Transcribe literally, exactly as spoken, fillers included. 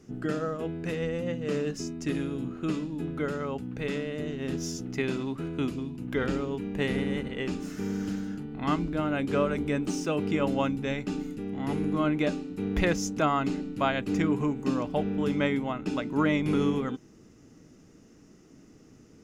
Girl piss to who? Girl piss to who? Girl piss. I'm gonna go to Gensokyo one day. I'm gonna get pissed on by a two-who girl. Hopefully maybe one like Reimu or